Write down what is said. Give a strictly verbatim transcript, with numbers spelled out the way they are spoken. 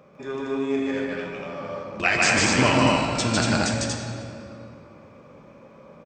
Black Snake Mom tonight.